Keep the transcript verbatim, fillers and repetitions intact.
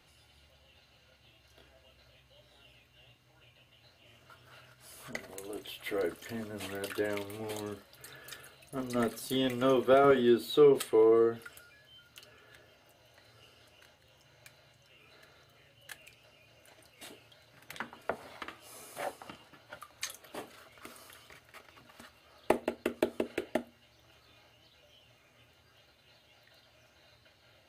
Well, let's try pinning that down more. I'm not seeing no values so far.